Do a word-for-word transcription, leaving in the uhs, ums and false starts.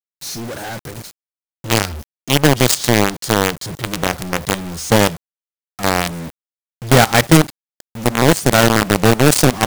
see what happens. Yeah, even just to, to, to piggyback on what Daniel said, um, yeah, I think the most that I remember, there were some